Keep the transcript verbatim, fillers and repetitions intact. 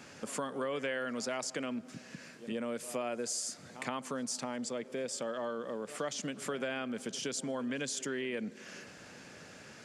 the front row there and was asking them, you know, if uh, this conference times like this are, are a refreshment for them, if it's just more ministry. And